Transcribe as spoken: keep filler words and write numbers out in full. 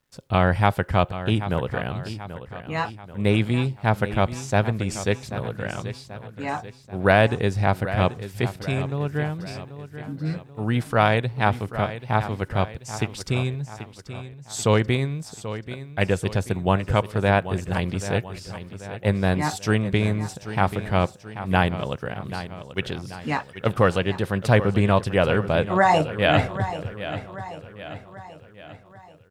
are half a cup, eight half milligrams. Eight milligrams. Yep. Navy, half a cup, seventy-six milligrams. Yep. Red is half a cup, fifteen milligrams. Mm-hmm. Refried, half of cup, half of a cup, sixteen. Soybeans, soybeans. I guess they tested one cup for that is ninety-six. And then yep. string beans, half a cup, nine milligrams, which is, yep. of course, like a different type of bean altogether. But right. Yeah. Right. Right. Right. Right.